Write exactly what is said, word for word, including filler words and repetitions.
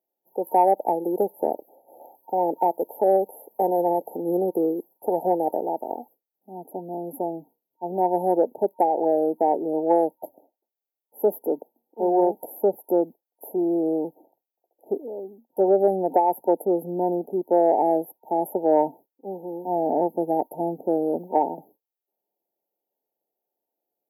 develop our leadership um, at the church and in our community to a whole nother level. That's amazing. I've never heard it put that way, that your work shifted. Your mm-hmm. work shifted to, to uh, delivering the gospel to as many people as possible mm-hmm. uh, over that time period. Wow.